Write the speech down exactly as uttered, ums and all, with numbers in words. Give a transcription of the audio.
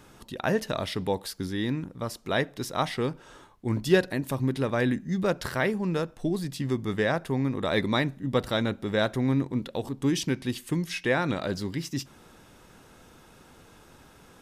die alte Aschebox gesehen, was bleibt ist Asche, und die hat einfach mittlerweile über dreihundert positive Bewertungen oder allgemein über dreihundert Bewertungen und auch durchschnittlich fünf Sterne, also richtig.